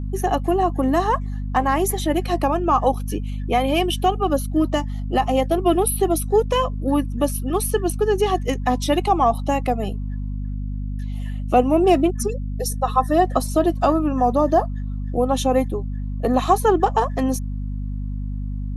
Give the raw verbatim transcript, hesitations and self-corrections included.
عايزة اكلها كلها، انا عايزة اشاركها كمان مع اختي. يعني هي مش طالبة بسكوتة، لا هي طالبة نص بسكوتة، وبس نص البسكوتة دي هت... هتشاركها مع اختها كمان. فالمهم يا بنتي الصحفية اتأثرت قوي بالموضوع ده ونشرته. اللي حصل بقى ان